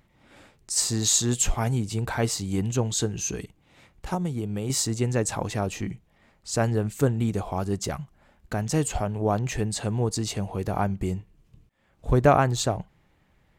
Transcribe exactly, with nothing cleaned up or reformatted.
此时船已经开始严重渗水，他们也没时间再吵下去。三人奋力地划着桨，赶在船完全沉没之前回到岸边。回到岸上，